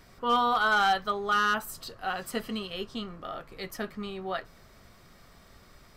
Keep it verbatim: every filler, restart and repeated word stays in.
Well, uh, the last uh, Tiffany Aching book, it took me, what,